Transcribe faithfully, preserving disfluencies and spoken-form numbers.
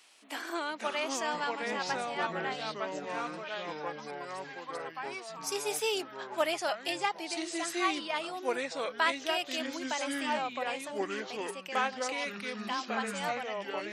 No, por eso vamos por eso, a pasear por ahí. Sí, sí, sí, por eso ella vive sí, en Shanghai sí, sí. y hay un parque que es muy parecido, por eso me dice que vamos a pasear por ahí.